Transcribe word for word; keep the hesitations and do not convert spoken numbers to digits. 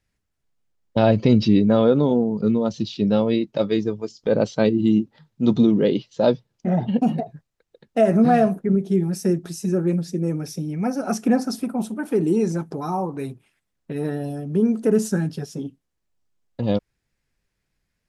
Ah, entendi. Não, eu não, eu não assisti não e talvez eu vou esperar sair no Blu-ray, sabe? É. É, não é um filme que você precisa ver no cinema, assim, mas as crianças ficam super felizes, aplaudem, é bem interessante, assim. É,